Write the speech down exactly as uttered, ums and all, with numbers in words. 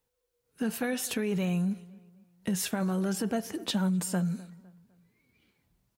The first reading is from Elizabeth Johnson.